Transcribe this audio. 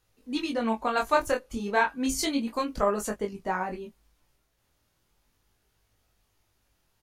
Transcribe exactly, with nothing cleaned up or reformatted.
dividono con la forza attiva missioni di controllo satellitari.